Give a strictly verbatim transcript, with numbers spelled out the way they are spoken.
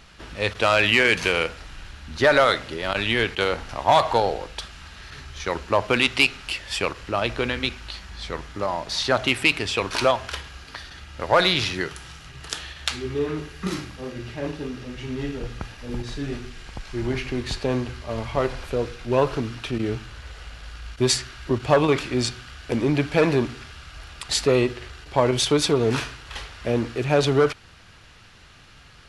est un lieu de dialogue et un lieu de rencontre sur le plan politique, sur le plan économique, sur le plan scientifique et sur le plan religieux. In the name of the canton of Geneva and the city, we wish to extend our heartfelt welcome to you. This republic is an independent state, part of Switzerland, and it has a reputation